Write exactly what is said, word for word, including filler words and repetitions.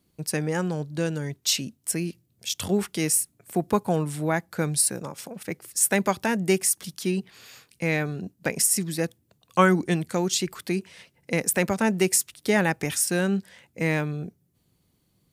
une semaine, on te donne un cheat. T'sais, je trouve qu'il ne faut pas qu'on le voit comme ça, dans le fond. Fait que c'est important d'expliquer, euh, ben, si vous êtes un ou une coach, écoutez, euh, c'est important d'expliquer à la personne euh,